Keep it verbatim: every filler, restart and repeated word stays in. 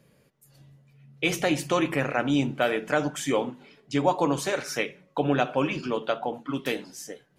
Esta histórica herramienta de traducción llegó a conocerse como la Políglota Complutense.